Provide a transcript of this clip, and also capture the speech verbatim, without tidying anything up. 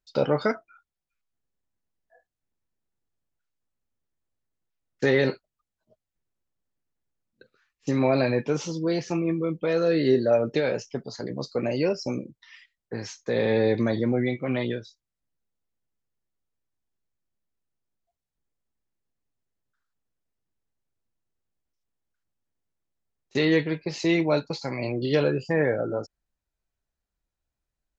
¿Está roja? Sí, Simón, la neta, esos güeyes son bien buen pedo y la última vez que pues salimos con ellos, mm, este, me llevé muy bien con ellos. Sí, yo creo que sí, igual pues también, yo ya le dije a las,